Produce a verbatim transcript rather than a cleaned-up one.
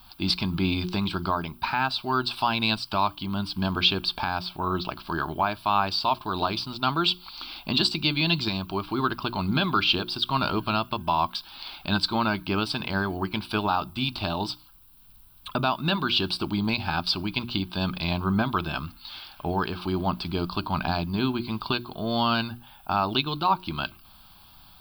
These can be things regarding passwords, finance documents, memberships, passwords, like for your Wi-Fi, software license numbers. And just to give you an example, if we were to click on memberships, it's going to open up a box and it's going to give us an area where we can fill out details about memberships that we may have so we can keep them and remember them. Or if we want to go click on add new, we can click on uh, legal document.